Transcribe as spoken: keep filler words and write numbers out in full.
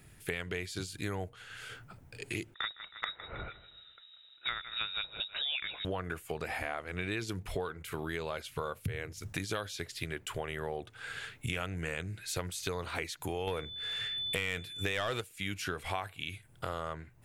fan bases, you know, it, wonderful to have. And it is important to realize for our fans that these are sixteen to twenty year old young men, some still in high school, and and they are the future of hockey. Um,